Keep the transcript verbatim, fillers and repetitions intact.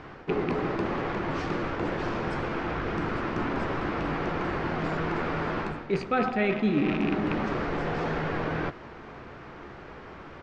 स्पष्ट है कि